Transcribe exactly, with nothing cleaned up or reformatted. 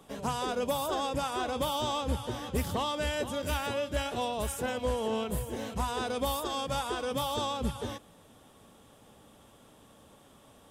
ارباب ارباب ای خامت قلد آسمون ارباب ارباب